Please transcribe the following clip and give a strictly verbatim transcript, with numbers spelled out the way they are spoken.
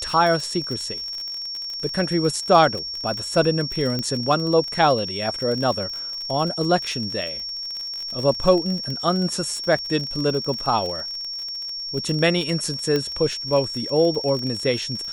entire secrecy. The country was startled by the sudden appearance in one locality after another, on election day, of a potent and unsuspected political power, which in many instances pushed both the old organizations